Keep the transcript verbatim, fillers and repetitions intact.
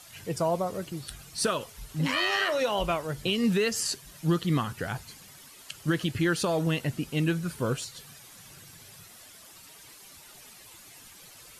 It's all about rookies. So literally all about rookies. In this rookie mock draft, Ricky Pearsall went at the end of the first.